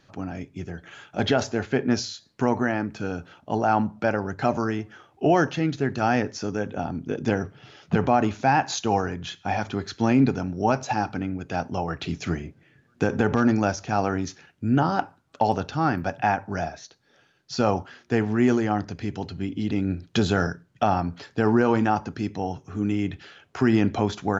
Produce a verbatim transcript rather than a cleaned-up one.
when I either adjust their fitness program to allow better recovery or change their diet so that um, their their body fat storage, I have to explain to them what's happening with that lower T three, that they're burning less calories, not all the time, but at rest. So they really aren't the people to be eating dessert. Um, they're really not the people who need pre and post work